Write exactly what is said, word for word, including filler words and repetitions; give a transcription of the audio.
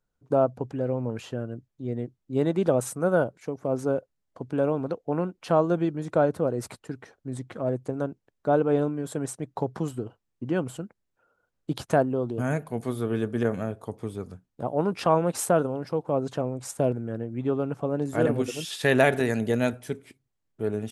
Daha popüler olmamış yani. Yeni yeni değil aslında da çok fazla popüler olmadı. Onun çaldığı bir müzik aleti var. Eski Türk müzik aletlerinden galiba yanılmıyorsam ismi kopuzdu. Biliyor musun? İki telli oluyor. Ha, Kopuz'u bile biliyorum. Evet, Kopuz'u da. Ya onu çalmak isterdim. Onu çok fazla çalmak isterdim yani. Videolarını falan izliyorum Hani bu adamın. şeyler de yani genel Türk böyle